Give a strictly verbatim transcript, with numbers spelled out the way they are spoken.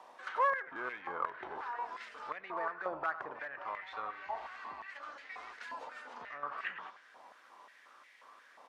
Yeah, yeah, okay. Well, anyway, I'm going back to the Benetar, so... Uh,